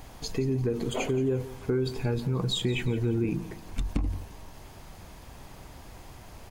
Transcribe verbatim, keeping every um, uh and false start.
stated that Australia First has no association with the league.